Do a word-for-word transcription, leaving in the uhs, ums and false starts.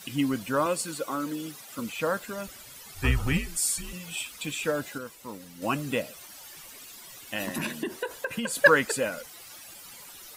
he withdraws his army from Chartres. They laid siege to Chartres for one day. And peace breaks out.